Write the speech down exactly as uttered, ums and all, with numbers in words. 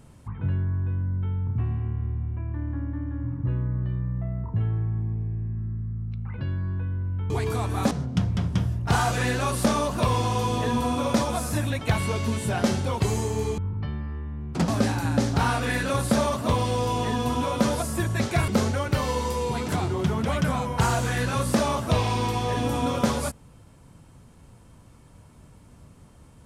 Abre los ojos, el mundo no va a hacerle caso a tus antojos. Ahora, abre los ojos, el mundo no va a hacerte caso. No, no, no, no, no, no, no. Abre los ojos, el mundo no va a...